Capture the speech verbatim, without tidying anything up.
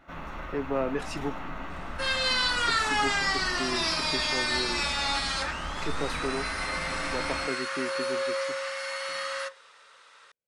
Et bah, merci beaucoup. Merci beaucoup pour ce- cet échange très passionnant. Tu m'as partagé tes tes objectifs.